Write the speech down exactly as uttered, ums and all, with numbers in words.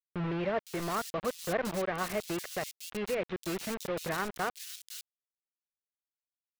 मेरा दिमाग बहुत गर्म हो रहा है देखकर टीवी एजुकेशन प्रोग्राम का